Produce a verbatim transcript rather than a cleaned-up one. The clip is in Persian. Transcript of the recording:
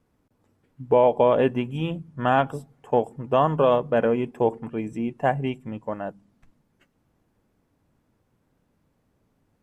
با قاعدگی مغز تخمدان را برای تخمریزی تحریک میکند.